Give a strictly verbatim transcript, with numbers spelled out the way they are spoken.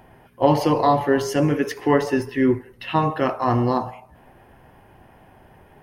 also offers some of its courses through Tanka Online.